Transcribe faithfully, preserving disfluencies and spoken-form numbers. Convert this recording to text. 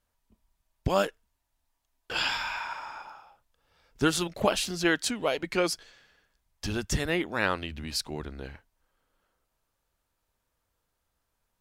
But there's some questions there too, right? Because did a ten eight round need to be scored in there?